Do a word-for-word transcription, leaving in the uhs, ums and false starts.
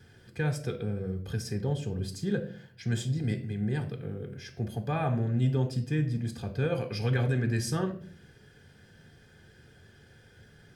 podcast euh, précédent sur le style, je me suis dit mais, mais merde, euh, je comprends pas mon identité d'illustrateur. Je regardais mes dessins,